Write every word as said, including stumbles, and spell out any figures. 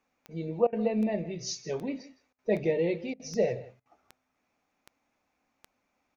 Yenwa laman deg tesdawit, taggara-agi tzad.